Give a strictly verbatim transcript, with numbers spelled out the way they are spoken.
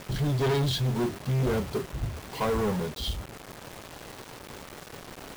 Three days he would be at the pyramids.